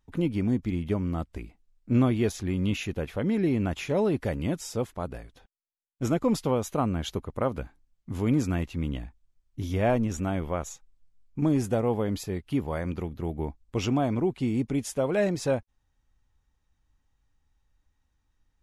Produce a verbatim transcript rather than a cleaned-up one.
В книге мы перейдем на «ты». Но если не считать фамилии, начало и конец совпадают. Знакомство — странная штука, правда? Вы не знаете меня. Я не знаю вас. Мы здороваемся, киваем друг другу, пожимаем руки и представляемся...